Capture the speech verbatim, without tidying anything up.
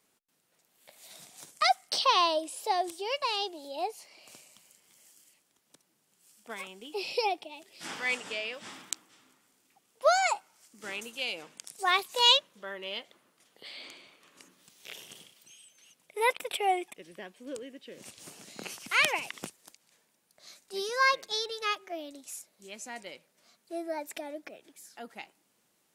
Okay, so your name is? Brandy. Okay. Brandy Gale. What? Brandy Gale. Last name? Burnett. Is that the truth? It is absolutely the truth. Alright. Do you like eating at Granny's? Yes, I do. Then let's go to Granny's. Okay.